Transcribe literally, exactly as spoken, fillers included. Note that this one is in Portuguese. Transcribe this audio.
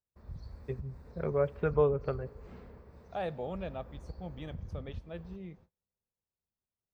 Eu gosto de cebola também. Ah, é bom, né? Na pizza combina, principalmente na de